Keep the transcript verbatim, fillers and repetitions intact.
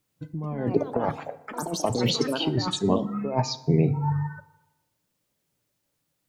Admire the prophet, others accused him of blasphemy.